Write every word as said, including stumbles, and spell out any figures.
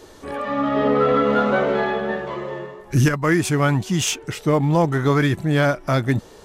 Я боюсь, Иван Никитич, что много говорит мне о